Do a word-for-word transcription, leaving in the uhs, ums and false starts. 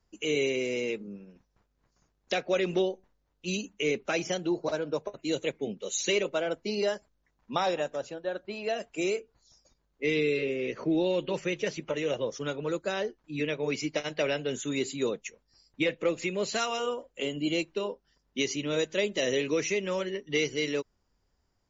eh, Tacuarembó y eh, Paysandú jugaron dos partidos, tres puntos. Cero para Artigas, magra actuación de Artigas, que eh, jugó dos fechas y perdió las dos, una como local y una como visitante, hablando en su dieciocho. Y el próximo sábado, en directo, diecinueve treinta, desde el Goyenol, desde el